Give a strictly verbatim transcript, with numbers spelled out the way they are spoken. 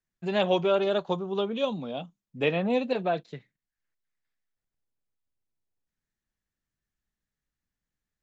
Kendine hobi arayarak hobi bulabiliyor mu ya? Denenir de belki.